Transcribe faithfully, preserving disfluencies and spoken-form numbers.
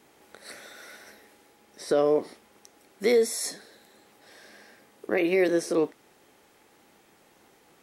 So this right here, this little